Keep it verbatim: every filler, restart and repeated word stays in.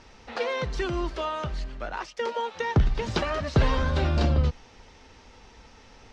Get too far, but I still want that. Your side is